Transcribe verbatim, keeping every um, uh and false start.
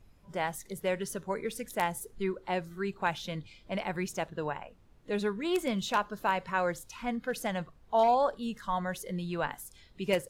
Desk is there to support your success through every question and every step of the way. There's a reason Shopify powers ten percent of all e-commerce in the U S because